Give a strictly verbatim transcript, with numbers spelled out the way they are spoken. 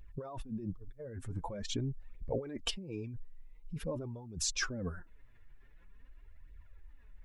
Ralph had been prepared for the question, but when it came, he felt a moment's tremor.